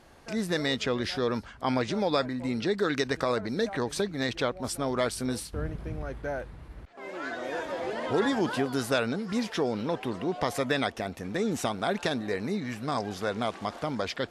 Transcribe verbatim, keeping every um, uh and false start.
İzlemeye çalışıyorum. Amacım olabildiğince gölgede kalabilmek, yoksa güneş çarpmasına uğrarsınız. Hollywood yıldızlarının birçoğunun oturduğu Pasadena kentinde insanlar kendilerini yüzme havuzlarına atmaktan başka